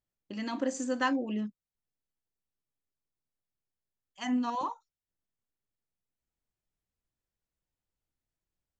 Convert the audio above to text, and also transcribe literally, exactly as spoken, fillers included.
Ele não precisa da agulha. É nó?